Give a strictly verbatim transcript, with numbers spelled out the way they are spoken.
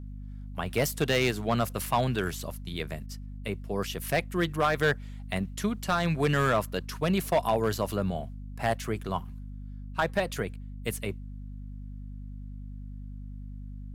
My guest today is one of the founders of the event, a Porsche factory driver and two-time winner of the twenty-four Hours of Le Mans, Patrick Long. Hi Patrick, it's a